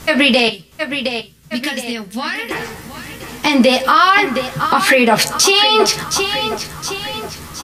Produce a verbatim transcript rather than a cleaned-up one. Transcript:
every day, every day, because they were and they are afraid of change, change, change.